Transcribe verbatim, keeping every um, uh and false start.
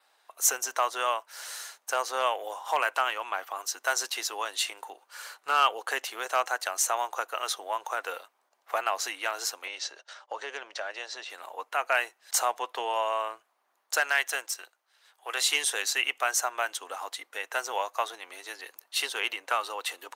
甚至到最后，到最后我后来当然有买房子，但是其实我很辛苦。那我可以体会到他讲三万块跟二十五万块的烦恼是一样的，是什么意思？我可以跟你们讲一件事情了，我大概差不多在那一阵子，我的薪水是一般上班族的好几倍，但是我要告诉你们一件事，薪水一领到的时候，我钱就不